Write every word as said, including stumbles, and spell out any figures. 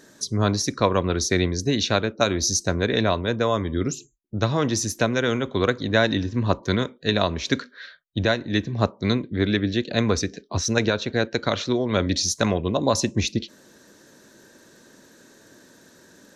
Mühendislik kavramları serimizde işaretler ve sistemleri ele almaya devam ediyoruz. Daha önce sistemlere örnek olarak ideal iletim hattını ele almıştık. İdeal iletim hattının verilebilecek en basit, aslında gerçek hayatta karşılığı olmayan bir sistem olduğundan bahsetmiştik.